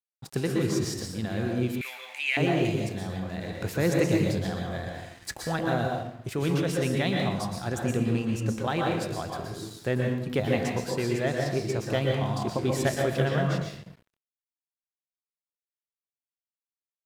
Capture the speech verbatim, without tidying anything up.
delivery system. You know, you've got E A games now in there, Bethesda games are now in there. It's quite a, if you're interested in game passing, I just need a means to play those titles, then you get an Xbox Series X, you get yourself Game Pass, you're probably set for a generation.